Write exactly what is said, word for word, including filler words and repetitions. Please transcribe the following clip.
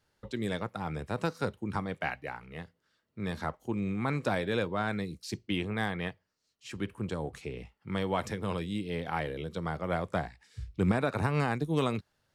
จะมีอะไรก็ตามเนี่ยถ้าถ้าเกิดคุณทำไอ้แปดอย่างเนี้ยนะครับคุณมั่นใจได้เลยว่าในอีกสิบปีข้างหน้าเนี้ยชีวิตคุณจะโอเคไม่ว่าเทคโนโลยี เอ ไอ หรืออะไรจะมาก็แล้วแต่หรือแม้แต่กระทั่งงานที่คุณกำลัง